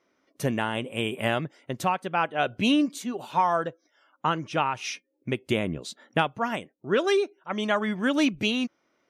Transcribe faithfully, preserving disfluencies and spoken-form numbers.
to nine a.m. and talked about uh, being too hard on Josh McDaniels. Now, Brian, really? I mean, are we really being